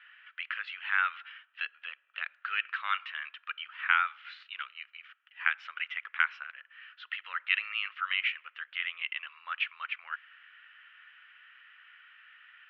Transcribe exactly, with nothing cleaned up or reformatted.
because you have the, the that good content, but you have, you know, you, you've had somebody take a pass at it. So people are getting the information, but they're getting it in a much, much more